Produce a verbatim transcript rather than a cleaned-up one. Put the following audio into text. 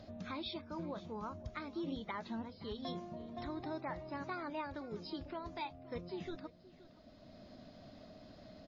还是和我国暗地里达成了协议，偷偷的将大量的武器装备和技术投